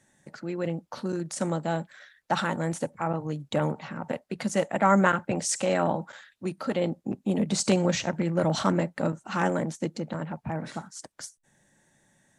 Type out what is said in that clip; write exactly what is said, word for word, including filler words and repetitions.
we would include some of the, the highlands that probably don't have it, because at, at our mapping scale, we couldn't, you know, distinguish every little hummock of highlands that did not have pyroclastics.